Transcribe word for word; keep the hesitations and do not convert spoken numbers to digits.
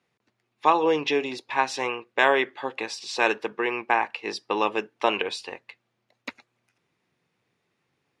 Following Jody's passing, Barry Purkis decided to bring back his beloved Thunderstick.